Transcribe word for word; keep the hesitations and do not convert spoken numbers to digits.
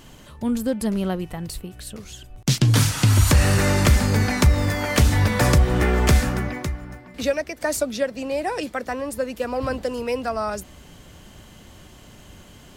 uns dotze mil habitants fixos. Jo en aquest cas soc jardinera i per tant ens dediquem al manteniment de les